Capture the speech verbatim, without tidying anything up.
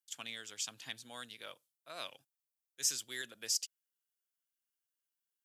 twenty years or sometimes more, and you go, oh, this is weird that this team